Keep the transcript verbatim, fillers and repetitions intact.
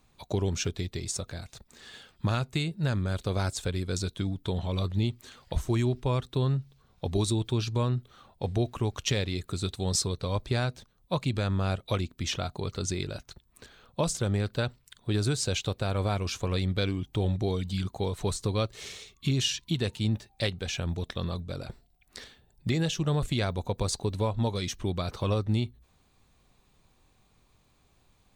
a korom sötét éjszakát. Máté nem mert a Vác felé vezető úton haladni, a folyóparton, a bozótosban, a bokrok cserjék között vonszolta apját, akiben már alig pislákolt az élet. Azt remélte, hogy az összes tatár a városfalain belül tombol, gyilkol, fosztogat, és idekint egybe sem botlanak bele. Dénes uram a fiába kapaszkodva maga is próbált haladni,